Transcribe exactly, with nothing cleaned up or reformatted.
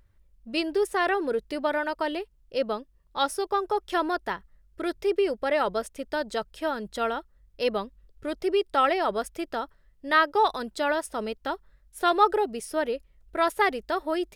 ବିନ୍ଦୁସାର ମୃତ୍ୟୁବରଣ କଲେ ଏବଂ ଅଶୋକଙ୍କ କ୍ଷମତା ପୃଥିବୀ ଉପରେ ଅବସ୍ଥିତ ଯକ୍ଷ ଅଞ୍ଚଳ ଏବଂ ପୃଥିବୀ ତଳେ ଅବସ୍ଥିତ ନାଗ ଅଞ୍ଚଳ ସମେତ ସମଗ୍ର ବିଶ୍ୱରେ ପ୍ରସାରିତ ହୋଇଥିଲା ।